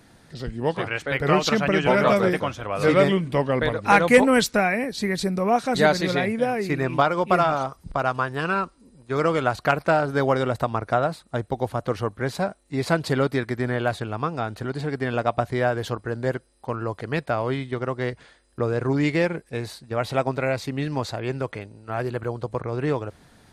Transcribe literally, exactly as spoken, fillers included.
que se equivoca. Sí, pero él siempre trata de, de darle un toque al partido. ¿A qué no está, eh? Sigue siendo baja, ya, se perdió sí, la sí. ida. Y, Sin embargo, y, para, y para mañana, yo creo que las cartas de Guardiola están marcadas. Hay poco factor sorpresa. Y es Ancelotti el que tiene el as en la manga. Ancelotti es el que tiene la capacidad de sorprender con lo que meta. Hoy yo creo que lo de Rüdiger es llevarse la contraria a sí mismo, sabiendo que nadie le preguntó por Rodrigo. Que